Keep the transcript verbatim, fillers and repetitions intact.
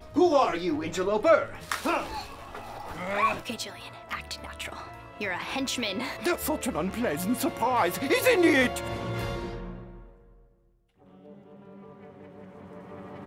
Who are you, interloper? Huh. Okay, Jillian, act natural. You're a henchman. That's such an unpleasant surprise, isn't it?